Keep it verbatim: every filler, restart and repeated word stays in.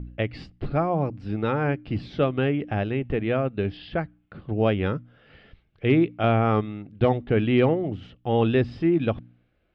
extraordinaire qui sommeille à l'intérieur de chaque croyant. Et euh, donc, les onze ont laissé leur